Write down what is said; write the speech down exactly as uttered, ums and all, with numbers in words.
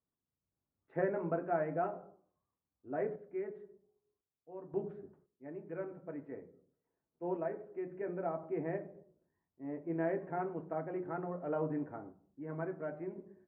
छह नंबर का आएगा लाइफ स्केच और बुक्स यानी ग्रंथ परिचय। तो लाइफ स्केच के अंदर आपके हैं इनायत खान, मुश्ताक अली खान और अलाउद्दीन खान। ये हमारे प्राचीन